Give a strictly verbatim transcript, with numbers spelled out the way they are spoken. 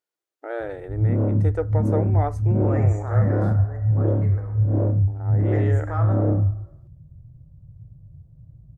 É, ele meio que tenta passar o Ou é máximo, realmente. ensaiado, né? Eu acho que não. Aí, Pela escala,